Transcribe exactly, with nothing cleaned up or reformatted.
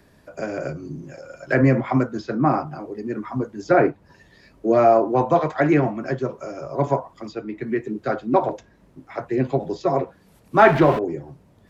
الأمير محمد بن سلمان أو الأمير محمد بن زايد، والضغط عليهم من أجل رفع خلينا نسميه كمية إنتاج النفط حتى ينخفض السعر، ما تجاوبوا وياهم.